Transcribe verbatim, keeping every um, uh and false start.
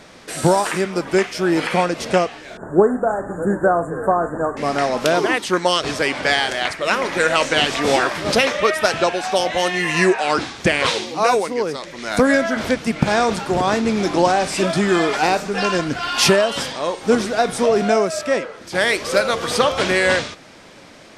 brought him the victory of Carnage Cup way back in two thousand five in Elkmont, Alabama. Matt Tremont is a badass, but I don't care how bad you are. If Tank puts that double stomp on you, you are down. No Absolutely. one gets up from that. three hundred fifty pounds grinding the glass into your abdomen and chest. Oh. There's absolutely no escape. Tank setting up for something here.